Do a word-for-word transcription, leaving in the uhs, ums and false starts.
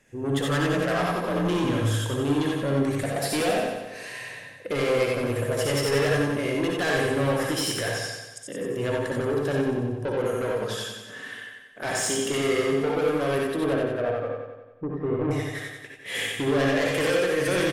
Muchos años de trabajo con niños, con niños con discapacidad, eh, con discapacidades severas eh, mentales, no físicas. Eh, digamos que me gustan un poco los locos. Así que un poco de una aventura de trabajo. Y bueno, es que yo